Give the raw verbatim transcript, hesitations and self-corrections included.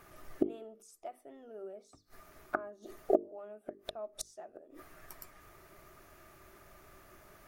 named Stephen Lewis as one of her top seven.